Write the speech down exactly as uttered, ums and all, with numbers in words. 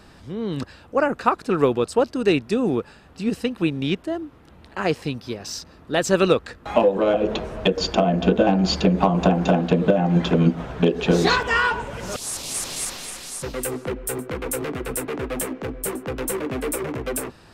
Hmm, what are cocktail robots? What do they do? Do you think we need them? I think yes. Let's have a look. All right, it's time to dance, tim pam tam tam tim dam tim bitches. Shut up!